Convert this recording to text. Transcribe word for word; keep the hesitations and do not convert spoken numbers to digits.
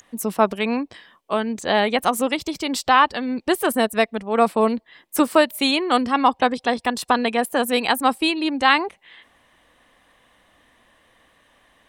zu verbringen und äh, jetzt auch so richtig den Start im Business-Netzwerk mit Vodafone zu vollziehen und haben auch, glaube ich, gleich ganz spannende Gäste. Deswegen erstmal vielen lieben Dank.